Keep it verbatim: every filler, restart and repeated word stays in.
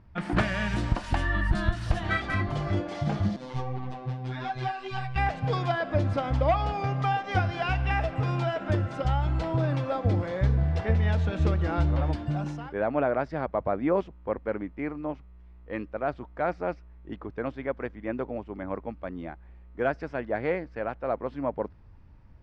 hacer. Medio día que estuve pensando, un medio día que estuve pensando en la mujer que me hace soñar. Le damos las gracias a Papá Dios por permitirnos entrar a sus casas y que usted nos siga prefiriendo como su mejor compañía. Gracias al Yagé, será hasta la próxima oportunidad.